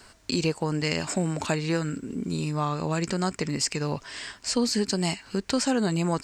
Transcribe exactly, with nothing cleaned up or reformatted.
入れ込んで本も借りるようには割となってるんですけど、そうするとね、フットサルの荷物